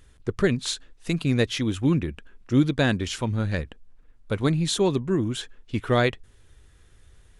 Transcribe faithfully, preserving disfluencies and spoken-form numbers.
The prince, thinking that she was wounded, drew the bandage from her head, but when he saw the bruise, he cried,